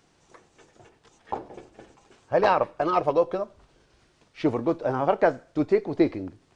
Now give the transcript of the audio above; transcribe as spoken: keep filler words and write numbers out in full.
هل يعرف انا اعرف اجاوب كده؟ شوف الجود انا هركز تو تيك وتيكنج